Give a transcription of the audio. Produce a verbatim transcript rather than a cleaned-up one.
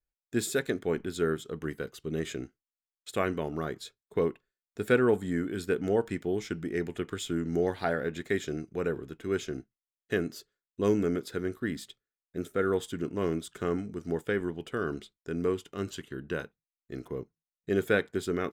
This second point deserves a brief explanation. Steinbaum writes, quote, "The federal view is that more people should be able to pursue more higher education, whatever the tuition. Hence, loan limits have increased, and federal student loans come with more favorable terms than most unsecured debt." End quote. In effect, this amounts